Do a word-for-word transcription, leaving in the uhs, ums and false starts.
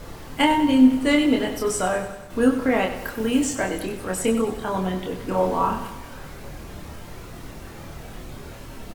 And in thirty minutes or so, we'll create a clear strategy for a single element of your life.